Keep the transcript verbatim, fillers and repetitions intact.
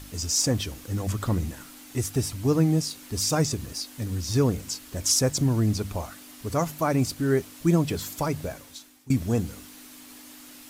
is essential in overcoming them. It's this willingness, decisiveness, and resilience that sets Marines apart. With our fighting spirit, we don't just fight battles, we win them.